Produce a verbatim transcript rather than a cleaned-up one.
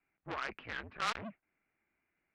Why can't I?